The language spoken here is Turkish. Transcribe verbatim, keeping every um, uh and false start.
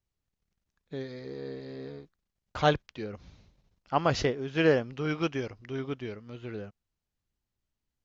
Ee, kalp diyorum. Ama şey, özür dilerim. Duygu diyorum. Duygu diyorum. Özür dilerim.